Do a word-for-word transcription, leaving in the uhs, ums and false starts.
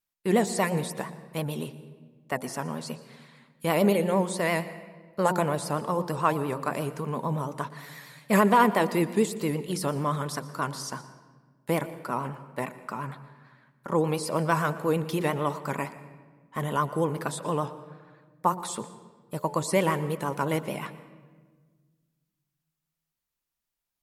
Ylös sängystä, Emily, täti sanoisi. Ja Emily nousee. Lakanoissa on outo haju, joka ei tunnu omalta. Ja hän vääntäytyy pystyyn ison mahansa kanssa. Perkkaan, perkkaan. Ruumis on vähän kuin kiven lohkare. Hänellä on kulmikas olo, paksu ja koko selän mitalta leveä.